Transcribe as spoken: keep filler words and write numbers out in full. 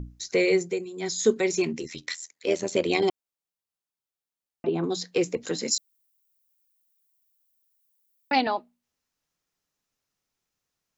ustedes de niñas súper científicas. Esas serían las que haríamos este proceso. Bueno,